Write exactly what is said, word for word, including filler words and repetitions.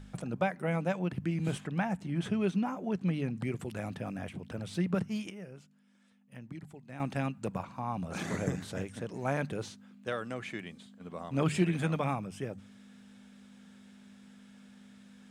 In the background, that would be Mister Matthews, who is not with me in beautiful downtown Nashville, Tennessee, but he is in beautiful downtown, the Bahamas, for heaven's sakes, Atlantis. There are no shootings in the Bahamas. No shootings in the Bahamas, yeah.